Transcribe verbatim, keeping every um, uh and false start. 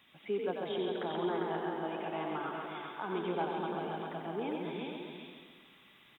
Sí, plataformes que una ens dedicarem a, a millorar el sistema de l'escalfament.